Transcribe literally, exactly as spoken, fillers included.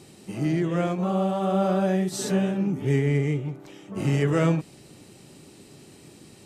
Here am I, send me, here am